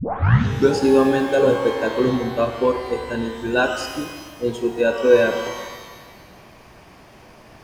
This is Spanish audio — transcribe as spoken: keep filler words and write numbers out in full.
Yo asiduamente a los espectáculos montados por Stanislavski en su teatro de arte.